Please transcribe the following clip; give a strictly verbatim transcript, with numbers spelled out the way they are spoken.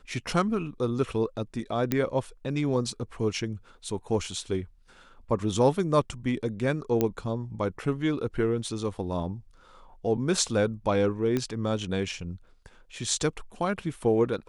She trembled a little at the idea of anyone's approaching so cautiously, but resolving not to be again overcome by trivial appearances of alarm, or misled by a raised imagination, she stepped quietly forward and